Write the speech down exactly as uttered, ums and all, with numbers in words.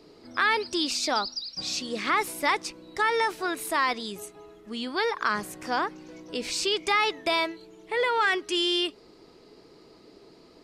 Auntie's shop. She has such colorful saris. We will ask her if she dyed them. Hello, Auntie.